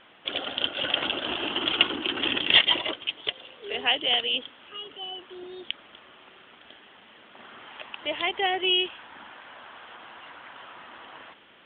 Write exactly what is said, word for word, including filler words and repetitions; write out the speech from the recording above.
Say hi, Daddy. Hi, Daddy. Say hi, Daddy.